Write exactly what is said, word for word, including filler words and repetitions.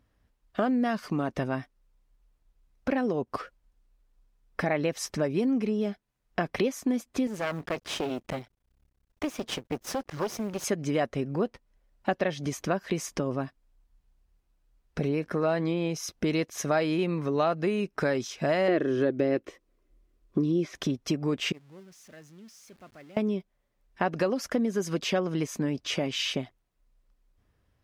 Анна Ахматова. Пролог. Королевство Венгрия. Окрестности замка Чейте. тысяча пятьсот восемьдесят девятый год от Рождества Христова. «Преклонись перед своим владыкой, Эржебет!» Низкий тягучий голос разнесся по поляне, отголосками зазвучал в лесной чаще.